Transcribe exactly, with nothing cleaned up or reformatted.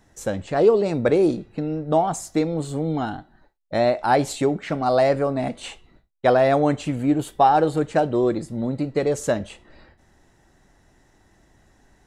Aí eu lembrei que nós temos uma é, I C O que chama LevelNet, que ela é um antivírus para os roteadores, muito interessante.